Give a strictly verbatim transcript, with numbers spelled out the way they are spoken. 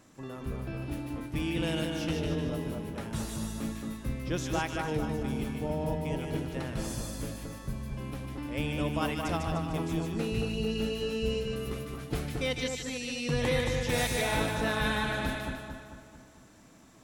I'm feeling a chill up and down, just like cold feet walking up and down. Ain't nobody talking to me. Can't you see that it's checkout time?